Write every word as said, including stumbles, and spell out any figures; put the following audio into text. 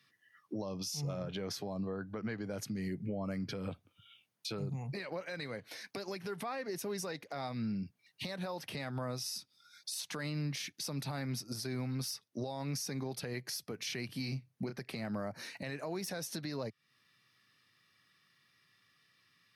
loves mm-hmm. uh, Joe Swanberg, but maybe that's me wanting to to mm-hmm. yeah. Well, anyway, but like their vibe, it's always like um, handheld cameras, strange sometimes zooms, long single takes, but shaky with the camera, and it always has to be like